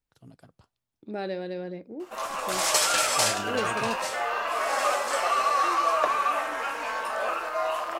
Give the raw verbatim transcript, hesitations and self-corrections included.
Una carpa. Vale, vale, vale. Uh, okay. Vale,